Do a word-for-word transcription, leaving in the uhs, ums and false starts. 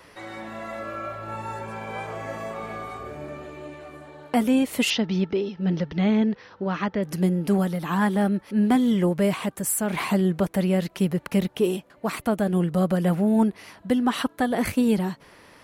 آلاف الشبيبة من لبنان وعدد من دول العالم ملوا باحة الصرح البطريركي ببكركي واحتضنوا البابا لبون بالمحطة الأخيرة